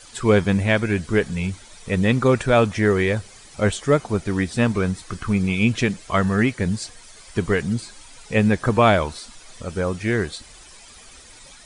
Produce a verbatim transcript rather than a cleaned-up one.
to have inhabited Brittany, and then go to Algeria, are struck with the resemblance between the ancient Armoricans, the Britons, and the Kabyles of Algiers.